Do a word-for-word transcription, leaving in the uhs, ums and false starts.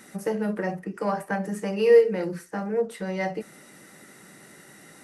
Entonces lo practico bastante seguido y me gusta mucho. ¿Y a ti?